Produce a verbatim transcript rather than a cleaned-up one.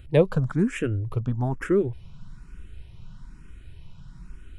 No conclusion could be more true.